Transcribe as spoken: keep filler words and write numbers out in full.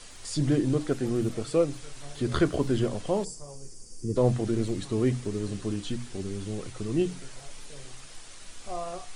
cibler une autre catégorie de personnes qui est très protégée en France, notamment pour des raisons historiques, pour des raisons politiques, pour des raisons économiques.